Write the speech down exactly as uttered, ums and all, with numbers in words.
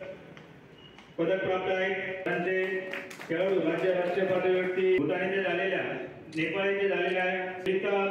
पदक प्राप्त आहेत त्यांचे खेळाडू राज्य राष्ट्रीय पातळीवरती भूतानचे झालेल्या नेपाळचे झालेल्या